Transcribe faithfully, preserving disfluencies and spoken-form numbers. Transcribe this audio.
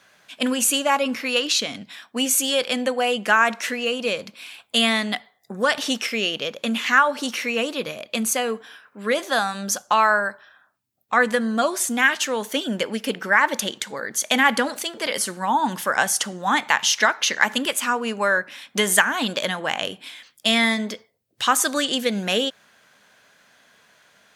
And we see that in creation. We see it in the way God created and what he created and how he created it. And so rhythms are are the most natural thing that we could gravitate towards. And I don't think that it's wrong for us to want that structure. I think it's how we were designed in a way, and possibly even made.